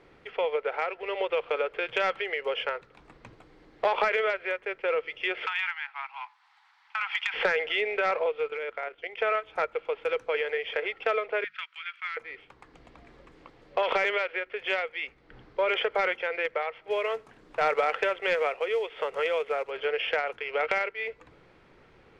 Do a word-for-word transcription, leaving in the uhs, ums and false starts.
فاقد هر گونه مداخلات جوی می باشند. آخرین وضعیت ترافیکی سایر محورها: ترافیک سنگین در آزادراه قزوین کرج، حد فاصله پایانه شهید کلانتری تا پل فردی است. آخرین وضعیت جوی: بارش پراکنده برف و باران در برخی از محورهای استانهای آذربایجان شرقی و غربی